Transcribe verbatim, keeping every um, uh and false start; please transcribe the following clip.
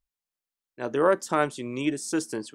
Now, there are times you need assistance